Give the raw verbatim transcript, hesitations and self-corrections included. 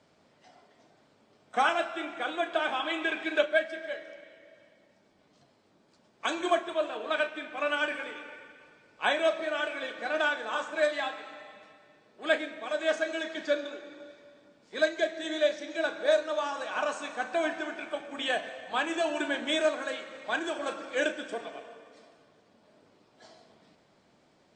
காலத்தின் கல்வெட்டாக அமைந்திருக்கின்ற பேச்சுக்கள் அங்கு மட்டுமல்ல, உலகத்தின் பல நாடுகளில், ஐரோப்பிய நாடுகளில், கனடாவில், ஆஸ்திரேலியாவில், உலகின் பல தேசங்களுக்கு சென்று இலங்கை தீவிலே சிங்கள பேரினவாத அரசு கட்டவிழ்த்து விட்டிருக்கக்கூடிய மனித உரிமை மீறல்களை மனித குலத்துக்கு எடுத்துச் சொன்னவர்.